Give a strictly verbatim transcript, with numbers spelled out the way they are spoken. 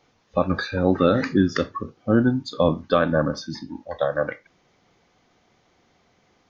Van Gelder is a proponent of dynamicism or dynamic.